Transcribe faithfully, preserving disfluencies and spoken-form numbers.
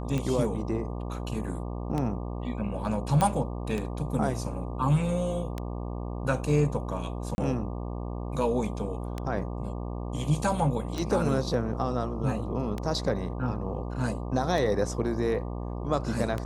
で火弱火で。をかけるうん。っていうのも、あの卵って特はにい。その卵黄だけとかそうのん。が多いと、はい。あのいり卵にいいとな思いまる。すよね。あ、なるほど、なはい。るほど。うん、確かに、あなの、はい。長い間それでうまくいかはい。なく